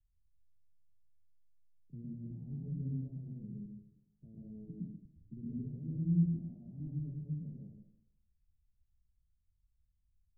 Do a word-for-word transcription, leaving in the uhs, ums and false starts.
آه، عايز اقول لك بقى على حاجه زي ايه. آه، دلوقتي اولا آه، اهم حاجه الصحه.